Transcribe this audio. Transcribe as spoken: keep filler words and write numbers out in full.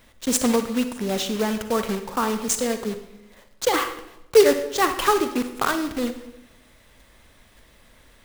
She stumbled weakly as she ran toward him, crying hysterically, "Jack! Dear Jack, how did you find me?"